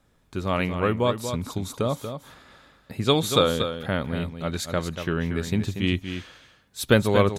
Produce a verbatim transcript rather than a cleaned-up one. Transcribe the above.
designing, designing robots, robots and cool, and cool stuff. stuff. He's also, He's also apparently, apparently, I discovered, I discovered during, during this interview, interview spends a lot of